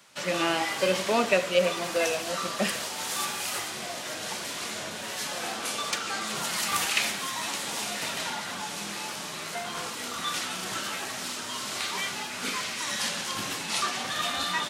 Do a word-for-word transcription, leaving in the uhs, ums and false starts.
Pero supongo que así es el mundo de la música.